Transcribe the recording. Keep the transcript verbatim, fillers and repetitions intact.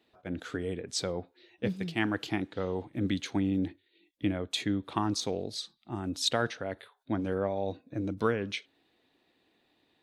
been created. So if mm-hmm. the camera can't go in between, you know, two consoles on Star Trek when they're all in the bridge,